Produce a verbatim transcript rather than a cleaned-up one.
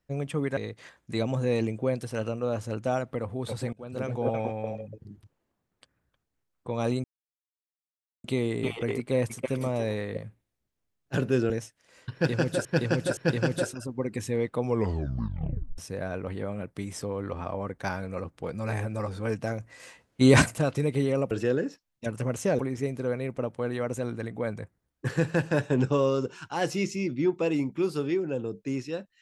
han hecho viral, eh, digamos, de delincuentes tratando de asaltar, pero justo se encuentran con, con alguien que practica este tema de Artesano. artes y es muy, chis- y es muy, chis- y es muy chistoso porque se ve como los, o sea, los llevan al piso, los ahorcan, no los, pue- no les, no los sueltan y hasta tiene que llegar la ¿Parciales? arte marcial, la policía a intervenir para poder llevarse al delincuente. No. Ah, sí, sí, vi un par, incluso vi una noticia